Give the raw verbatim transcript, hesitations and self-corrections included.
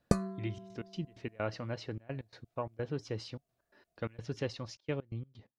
Il existe aussi des fédérations nationales sous forme d'associations, comme l'association Ski Running.